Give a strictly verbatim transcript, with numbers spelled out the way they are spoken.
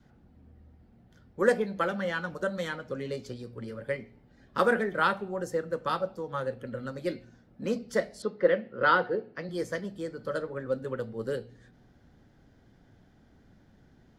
உலகின் பழமையான முதன்மையான தொழிலை செய்யக்கூடியவர்கள். அவர்கள் ராகுவோடு சேர்ந்து பாபத்துவமாக இருக்கின்ற நிலைமையில் நீச்ச சுக்கிரன், ராகு, அங்கே சனி கேது தொடர்புகள் வந்துவிடும் போது